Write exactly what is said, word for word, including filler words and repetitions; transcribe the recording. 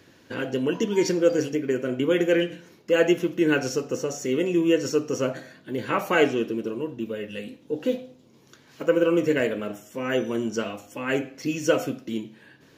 हा जे मल्टिप्लिकेशन करत असेल तिकडे येताना डिवाइड करेल त्याआधी फिफ्टीन हा जसा तसा सेवन लिहूया जसा तसा आणि हा फाय जो आहे तो मित्रांनो डिवाइडला येईल. ओके आता मित्रांनो इथे काय करणार फाय वन जा फाय थ्री जा फिफ्टीन